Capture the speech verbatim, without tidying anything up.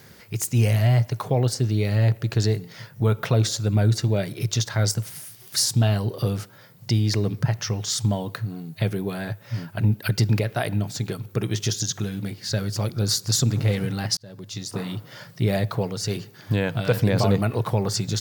It's the air, the quality of the air, because it we're close to the motorway. It just has the f- smell of diesel and petrol smog mm. everywhere. Mm. And I didn't get that in Nottingham, but it was just as gloomy. So it's like there's there's something here in Leicester, which is the, the air quality, yeah, uh, definitely the environmental quality just